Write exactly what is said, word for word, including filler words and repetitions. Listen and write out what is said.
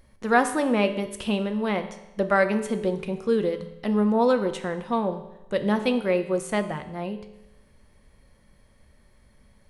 The wrestling magnates came and went, the bargains had been concluded, and Romola returned home, but nothing grave was said that night.